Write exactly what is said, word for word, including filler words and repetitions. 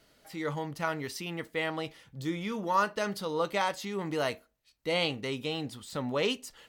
to your hometown, you're seeing your family. Do you want them to look at you and be like, dang, they gained some weight?